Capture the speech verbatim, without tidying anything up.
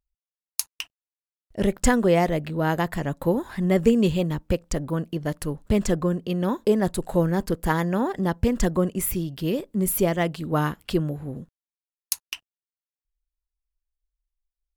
rectangle ya rangi wa gakarakũ na thĩinĩ hena pentagon ithatũ. Pentagon ĩno ĩna tũkona tũtano na pentagon ici ingĩ nĩ cia rangi wa kĩmũhu.